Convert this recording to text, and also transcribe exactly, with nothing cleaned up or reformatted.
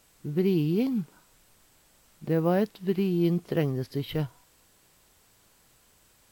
Vrien. Det var et vrient regnestykke.